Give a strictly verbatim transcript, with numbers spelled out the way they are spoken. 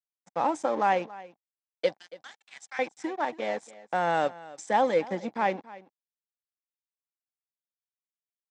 But also, like, if if it's right too, I guess, uh, sell it because you probably